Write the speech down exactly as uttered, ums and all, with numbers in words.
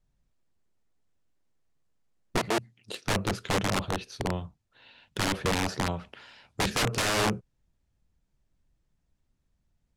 Ich glaube, das könnte auch echt so darauf hinauslaufen. Und ich glaube, da